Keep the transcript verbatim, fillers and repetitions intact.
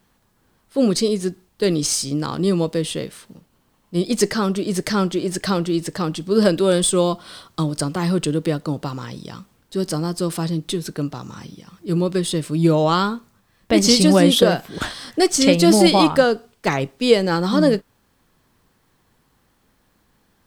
父母亲一直对你洗脑，你有没有被说服？你一直抗拒，一直抗拒，一直抗拒，一直抗拒。不是很多人说，嗯，我长大以后绝对不要跟我爸妈一样，就长大之后发现就是跟爸妈一样，有没有被说服？有啊，被行为说服，那其实就是一个改变啊。然后那个